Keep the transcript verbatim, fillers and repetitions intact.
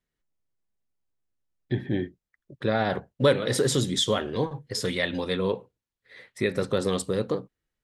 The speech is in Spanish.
Ujú. Claro. Bueno, eso, eso es visual, ¿no? Eso ya el modelo, ciertas cosas no nos puede